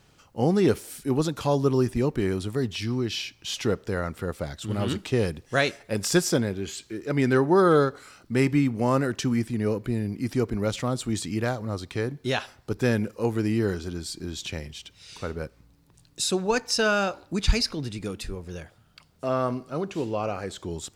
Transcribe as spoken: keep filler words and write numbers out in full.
Only if it wasn't called Little Ethiopia. It was a very Jewish strip there on Fairfax when mm-hmm. I was a kid. Right. And since then, it is, I mean, there were maybe one or two Ethiopian Ethiopian restaurants we used to eat at when I was a kid. Yeah. But then over the years, it has, it has changed quite a bit. So what, uh, which high school did you go to over there? Um, I went to a lot of high schools.